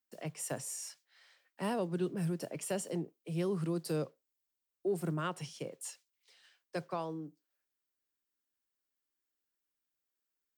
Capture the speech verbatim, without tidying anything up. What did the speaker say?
excess. Eh, wat bedoelt met grote excess? Een heel grote overmatigheid. Dat kan